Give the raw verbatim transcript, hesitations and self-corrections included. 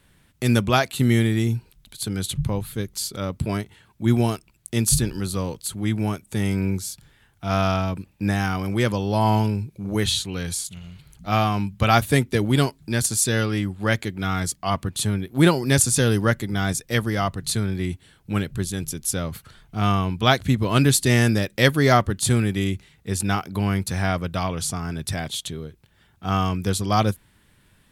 In the black community, to Mister Pofik's uh, point, we want instant results. We want things uh, now, and we have a long wish list. Mm-hmm. Um, but I think that we don't necessarily recognize opportunity. We don't necessarily recognize every opportunity when it presents itself. Um, black people understand that every opportunity is not going to have a dollar sign attached to it. Um, there's a lot of